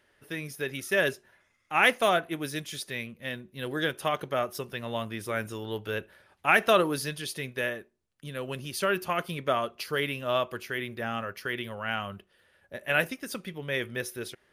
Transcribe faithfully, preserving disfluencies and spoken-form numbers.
the things that he says. I thought it was interesting, and you know, we're going to talk about something along these lines a little bit. I thought it was interesting that, you know, when he started talking about trading up or trading down or trading around, and I think that some people may have missed this,